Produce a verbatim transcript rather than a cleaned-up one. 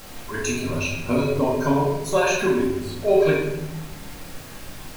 reticulation home dot com slash careers or click